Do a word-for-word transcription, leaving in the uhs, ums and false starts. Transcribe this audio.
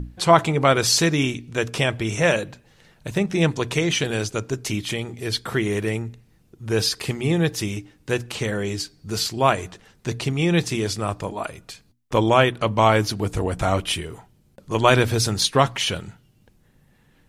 talking about a city that can't be hid, I think the implication is that the teaching is creating this community that carries this light. The community is not the light. The light abides with or without you. The light of his instruction.